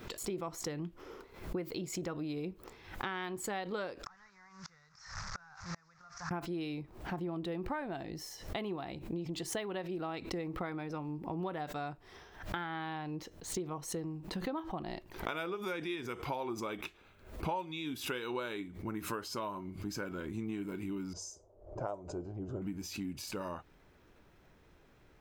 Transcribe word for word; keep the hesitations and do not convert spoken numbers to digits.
Steve Austin with E C W and said, look, I know you're injured, but you know, we'd love to have you have you on doing promos anyway, and you can just say whatever you like doing promos on, on whatever. And Steve Austin took him up on it. And I love the idea is that Paul is like, Paul knew straight away when he first saw him, he said that he knew that he was talented and he was going to be this huge star.